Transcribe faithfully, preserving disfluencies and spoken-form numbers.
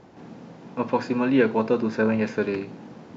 approximately A Quarter to seven yesterday